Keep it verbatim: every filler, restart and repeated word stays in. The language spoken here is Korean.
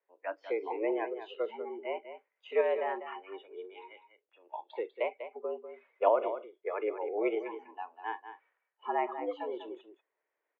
뭐 며칠 목매냐고 치료했는데 치료에 대한 반응이 좀 예민해 좀 없을 때, 혹은 열이 열이 뭐 오 일 이상이 된다거나 하나의 컨디션이 좀